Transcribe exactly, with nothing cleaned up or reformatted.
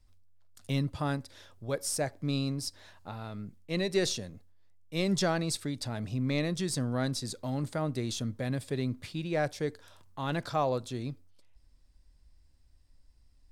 in punt, what sec means. Um, in addition, in Johnny's free time, he manages and runs his own foundation benefiting pediatric oncology